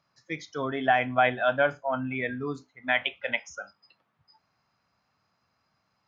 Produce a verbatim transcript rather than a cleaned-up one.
specific storyline while others only a loose thematic connection.